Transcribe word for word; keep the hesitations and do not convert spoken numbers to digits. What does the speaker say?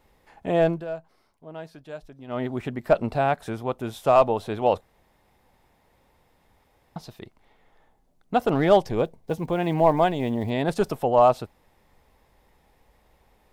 And uh, when I suggested, you know, we should be cutting taxes, what does Szabo say? Well, philosophy. Nothing real to it. Doesn't put any more money in your hand. It's just a philosophy.